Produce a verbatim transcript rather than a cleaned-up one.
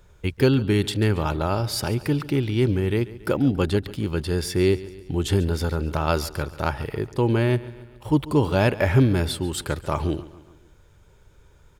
Cycle بیچنے والا cycle کے لیے میرے کم بجٹ کی وجہ سے مجھے نظر انداز کرتا ہے تو میں خود کو غیر اہم محسوس کرتا ہوں۔